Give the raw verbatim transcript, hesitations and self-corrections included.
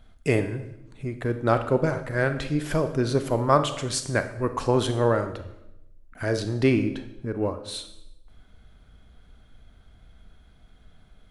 In, he could not go back, and he felt as if a monstrous net were closing around him, as indeed it was.